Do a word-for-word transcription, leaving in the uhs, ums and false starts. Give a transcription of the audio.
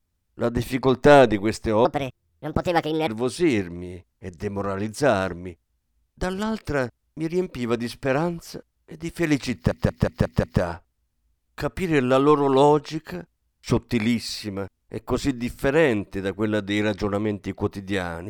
La difficoltà di queste opere non poteva che innervosirmi e demoralizzarmi, dall'altra mi riempiva di speranza e di felicità. Capire la loro logica, sottilissima e così differente da quella dei ragionamenti quotidiani,